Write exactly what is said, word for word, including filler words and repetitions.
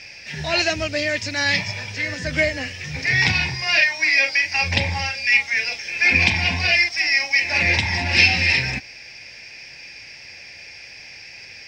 All of them will be here tonight. Team was so great now.